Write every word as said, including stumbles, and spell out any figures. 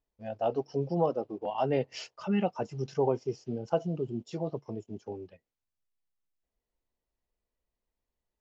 야, 나도 궁금하다, 그거. 안에 카메라 가지고 들어갈 수 있으면 사진도 좀 찍어서 보내주면 좋은데.